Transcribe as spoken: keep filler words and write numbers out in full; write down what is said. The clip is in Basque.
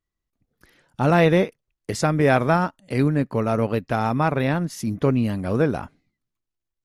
Hala ere, esan behar da ehuneko laurogeita hamarrean sintonian gaudela.